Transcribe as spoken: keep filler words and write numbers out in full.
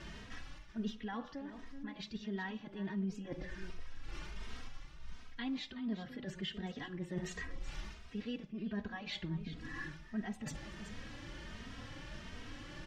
Und ich glaubte, meine Stichelei hätte ihn amüsiert. Eine Stunde war für das Gespräch angesetzt. Wir redeten über drei Stunden. Und als das